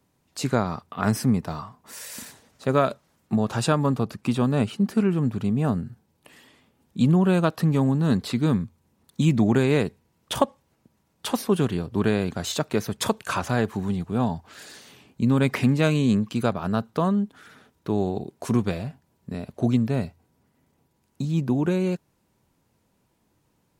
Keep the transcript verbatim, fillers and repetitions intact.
지가 않습니다. 제가 뭐 다시 한번 더 듣기 전에 힌트를 좀 드리면 이 노래 같은 경우는 지금 이 노래의 첫, 첫 소절이에요. 노래가 시작해서 첫 가사의 부분이고요. 이 노래 굉장히 인기가 많았던 또 그룹의 네, 곡인데 이 노래의